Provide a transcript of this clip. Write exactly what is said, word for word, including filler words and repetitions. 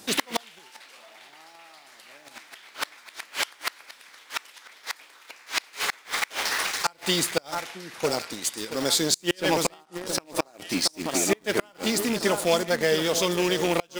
Artista, artista con artisti, l'ho messo insieme, siamo così. Siamo tra artisti. Siete tra artisti, mi tiro fuori perché io sono l'unico un raggio